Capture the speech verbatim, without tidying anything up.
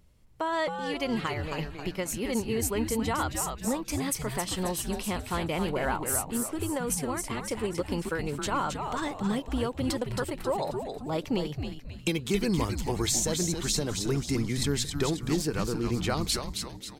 But you didn't hire me because you didn't use LinkedIn Jobs. LinkedIn has professionals you can't find anywhere else, including those who aren't actively looking for a new job, but might be open to the perfect role, like me. In a given month, over seventy percent of LinkedIn users don't visit other leading job sites.